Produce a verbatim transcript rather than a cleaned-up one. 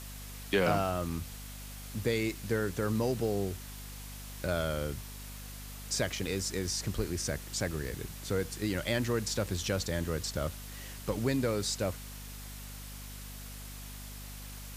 Yeah. Um, they their their mobile uh, section is is completely seg segregated. So it's, you know, Android stuff is just Android stuff, but Windows stuff